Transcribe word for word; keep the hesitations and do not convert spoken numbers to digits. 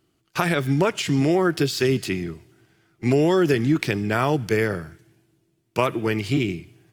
I have much more to say to you, more than you can now bear. But when he,